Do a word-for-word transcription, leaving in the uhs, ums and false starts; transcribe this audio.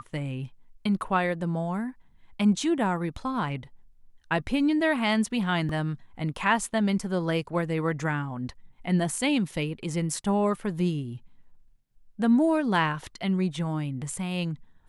they?" inquired the Moor, and Judah replied, "I pinioned their hands behind them and cast them into the lake where they were drowned, and the same fate is in store for thee." The Moor laughed and rejoined, saying,